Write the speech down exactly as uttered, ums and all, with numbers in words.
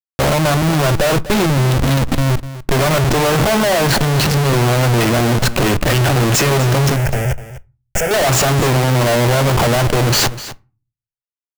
van a matarte y te van a tomar fama. Es un chisme bueno, digamos, que caían del cielo. Entonces sería bastante bueno, la verdad. Ojalá todos